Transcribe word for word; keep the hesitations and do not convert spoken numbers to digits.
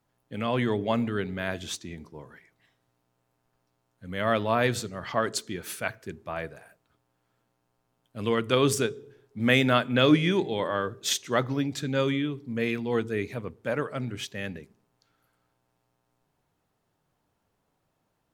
in all your wonder and majesty and glory. And may our lives and our hearts be affected by that. And Lord, those that may not know you or are struggling to know you, may, Lord, they have a better understanding